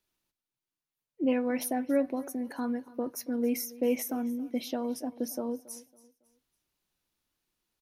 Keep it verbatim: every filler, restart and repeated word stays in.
There were several books and comic books released based on the show's episodes.